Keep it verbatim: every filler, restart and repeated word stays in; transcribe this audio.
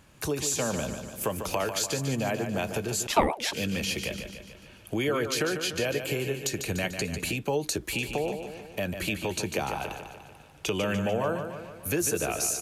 Sermon from Clarkston United Methodist Church in Michigan. We are a church dedicated to connecting people to people and people to God. To learn more, visit us